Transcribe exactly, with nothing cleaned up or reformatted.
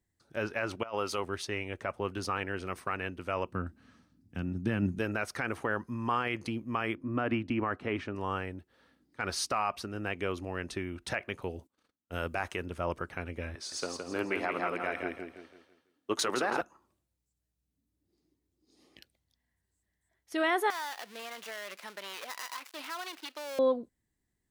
as as well as overseeing a couple of designers and a front end developer. And then then that's kind of where my de- my muddy demarcation line kind of stops, and then that goes more into technical uh, back end developer kind of guys. So, so then we have another guy who, who looks over that. So as a manager at a company, actually, how many people